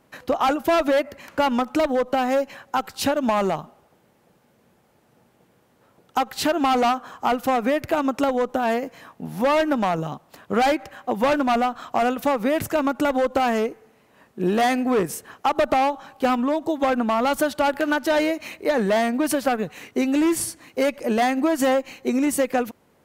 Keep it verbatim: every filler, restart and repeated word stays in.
तो अल्फाबेट का मतलब होता है अक्षरमाला। अक्षरमाला, अल्फाबेट का मतलब होता है वर्णमाला, राइट, वर्णमाला। और अल्फाबेट्स का मतलब होता है लैंग्वेज। अब बताओ कि हम लोगों को वर्णमाला से स्टार्ट करना चाहिए या लैंग्वेज से स्टार्ट करना? इंग्लिश एक लैंग्वेज है, इंग्लिश एक